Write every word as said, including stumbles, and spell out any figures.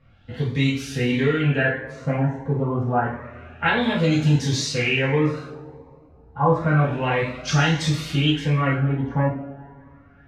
a big failure in that sense, because I was like, I don't have anything to say. I was, I was kind of like trying to fix and like maybe trying